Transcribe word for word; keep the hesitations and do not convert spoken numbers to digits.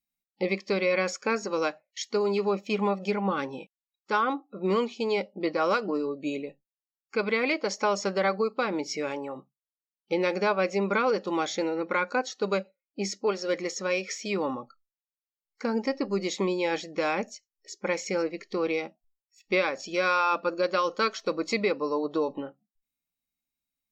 Виктория рассказывала, что у него фирма в Германии. Там, в Мюнхене, бедолагу и убили. Кабриолет остался дорогой памятью о нем. Иногда Вадим брал эту машину на прокат, чтобы использовать для своих съемок. «Когда ты будешь меня ждать?» – спросила Виктория. «В пять. Я подгадал так, чтобы тебе было удобно».